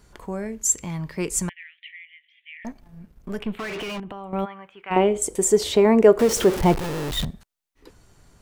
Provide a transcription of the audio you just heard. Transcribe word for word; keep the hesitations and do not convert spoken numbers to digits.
chords and create some other alternatives there. I'm looking forward to getting the ball rolling with you guys. This is Sharon Gilchrist with Pegvolution.